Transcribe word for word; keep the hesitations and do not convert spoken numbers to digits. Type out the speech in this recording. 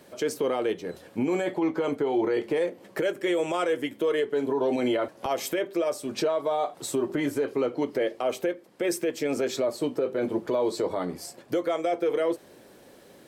acestor alegeri. Nu ne culcăm pe o ureche. Cred că e o mare victorie pentru România. Aștept la Suceava surprize plăcute. Aștept peste cincizeci la sută pentru Klaus Iohannis. Deocamdată vreau